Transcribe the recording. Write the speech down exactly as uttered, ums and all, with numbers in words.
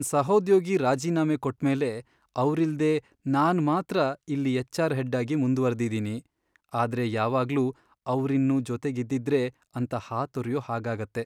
ಸಹೋದ್ಯೋಗಿ ರಾಜೀನಾಮೆ ಕೊಟ್ಮೇಲೆ ಅವ್ರಿಲ್ದೇ ನಾನ್ ಮಾತ್ರ ಇಲ್ಲಿ ಎಚ್.ಆರ್. ಹೆಡ್ಆಗಿ ಮುಂದ್ವರ್ದಿದೀನಿ, ಆದ್ರೆ ಯಾವಾಗ್ಲೂ ಅವ್ರಿನ್ನೂ ಜೊತೆಗಿದ್ದಿದ್ರೆ ಅಂತ ಹಾತೊರ್ಯೋ ಹಾಗಾಗತ್ತೆ.